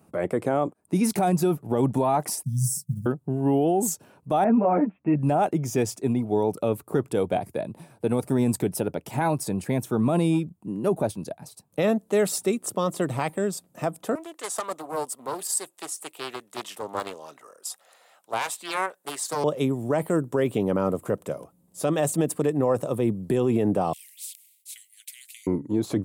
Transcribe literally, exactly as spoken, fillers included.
bank account. These kinds of roadblocks, these rules, by and large, did not exist in the world of crypto back then. The North Koreans could set up accounts and transfer money, no questions asked. And their state-sponsored hackers have turned into some of the world's most sophisticated digital money launderers. Last year, they stole a record-breaking amount of crypto. Some estimates put it north of a billion dollars. So we're talking used to